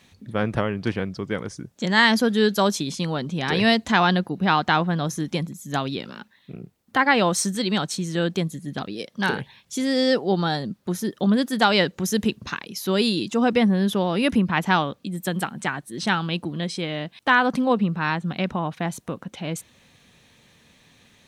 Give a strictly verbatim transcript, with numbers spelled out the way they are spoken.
反正台湾人最喜欢做这样的事。简单来说就是周期性问题啊，因为台湾的股票大部分都是电子制造业嘛，嗯，大概有十只里面有七只就是电子制造业。那其实我们不是我们是制造业，不是品牌，所以就会变成是说，因为品牌才有一直增长的价值。像美股那些大家都听过品牌啊，什么 Apple、Facebook、Tesla。